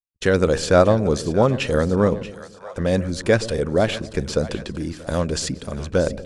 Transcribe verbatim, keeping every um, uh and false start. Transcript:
The chair that I sat on was the one chair in the room. The man whose guest I had rashly consented to be found a seat on his bed.